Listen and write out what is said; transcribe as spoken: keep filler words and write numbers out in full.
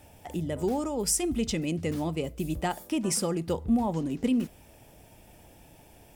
il lavoro o semplicemente nuove attività che di solito muovono i primi